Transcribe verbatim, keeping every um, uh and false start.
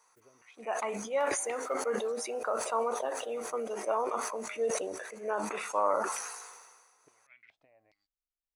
The idea of self-reproducing automata came from the dawn of computing, if not before.